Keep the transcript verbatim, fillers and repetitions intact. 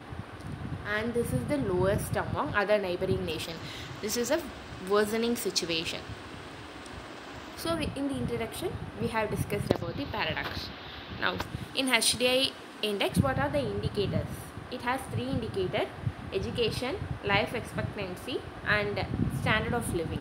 and this is the lowest among other neighboring nations. This is a worsening situation. So we, in the introduction we have discussed about the paradox. Now in H D I index, what are the indicators? It has three indicators: education, life expectancy and standard of living.